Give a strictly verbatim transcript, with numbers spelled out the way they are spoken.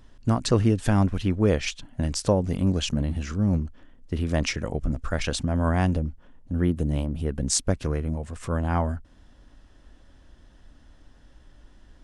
Not till he had found what he wished and installed the Englishman in his room did he venture to open the precious memorandum and read the name he had been speculating over for an hour.